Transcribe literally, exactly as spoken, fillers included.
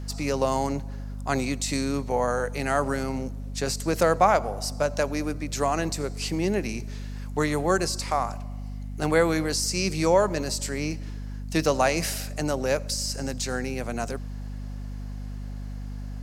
be alone on YouTube or in our room just with our Bibles, but that we would be drawn into a community where your word is taught and where we receive your ministry through the life and the lips and the journey of another.